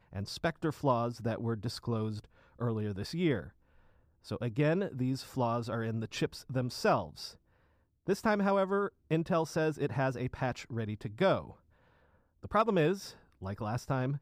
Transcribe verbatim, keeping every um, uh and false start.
and Spectre flaws that were disclosed earlier this year. So again, these flaws are in the chips themselves. This time, however, Intel says it has a patch ready to go. The problem is, like last time,